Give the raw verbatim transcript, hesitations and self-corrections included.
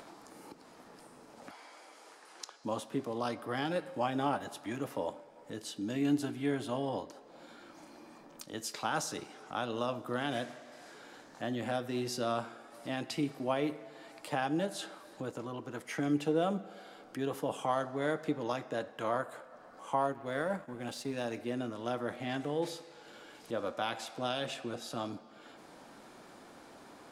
Most people like granite. Why not? It's beautiful. It's millions of years old. It's classy. I love granite. And you have these uh, antique white cabinets with a little bit of trim to them. Beautiful hardware. People like that dark hardware. We're going to see that again in the lever handles. You have a backsplash with some